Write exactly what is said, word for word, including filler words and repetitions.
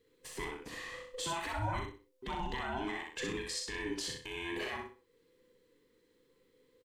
Don't down to extent and